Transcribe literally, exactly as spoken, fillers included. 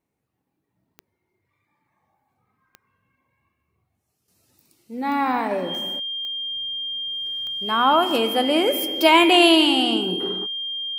Nice. Now Hazel is standing.